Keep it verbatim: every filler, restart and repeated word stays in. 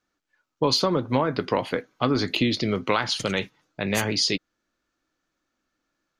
While some admired the prophet, others accused him of blasphemy, and now he seeks